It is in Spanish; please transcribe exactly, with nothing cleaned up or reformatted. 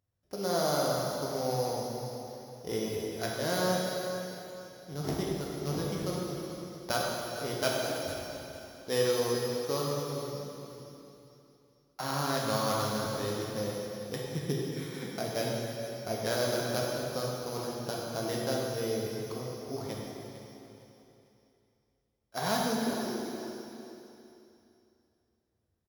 Zona como eh, allá, no sé, no, no sé si son tar- eh, tártaros, pero son... Ah, no, no, no sé, diferente. Acá, acá las tártaras son como las tartaletas de con Kuchen. Ah, no,